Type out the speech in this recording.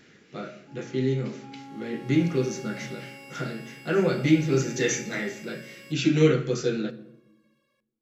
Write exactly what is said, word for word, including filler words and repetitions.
but the feeling of very, being close is nice. Like I, I don't know what being close is just nice. Like you should know the person. Like